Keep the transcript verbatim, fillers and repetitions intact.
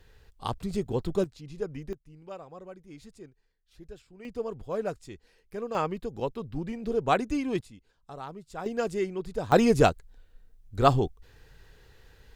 আপনি যে গতকাল চিঠিটা দিতে তিনবার আমার বাড়িতে এসেছেন সেটা শুনেই তো আমার ভয় লাগছে, কেননা আমি তো গত দু'দিন ধরে বাড়িতেই রয়েছি আর আমি চাই না যে এই নথিটা হারিয়ে যাক। গ্রাহক